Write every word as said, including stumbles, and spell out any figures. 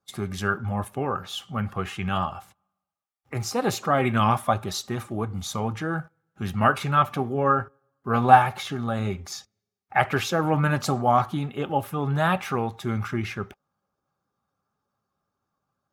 to exert more force when pushing off. Instead of striding off like a stiff wooden soldier who's marching off to war, relax your legs. After several minutes of walking, it will feel natural to increase your pace.